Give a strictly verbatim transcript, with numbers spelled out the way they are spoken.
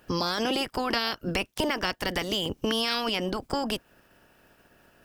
ಮಾನುಲಿ ಕೂಡ ಬೆಕ್ಕಿನ ಗಾತ್ರದಲ್ಲಿ ಮಿಯಾವ್ ಎಂದು ಕೂಗಿತು.